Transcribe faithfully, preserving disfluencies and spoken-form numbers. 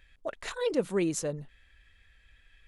What kind of reason?